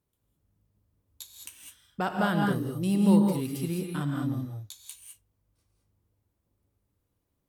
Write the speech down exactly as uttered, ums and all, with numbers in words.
Kpakpando n'ime okirikiri anụnụ.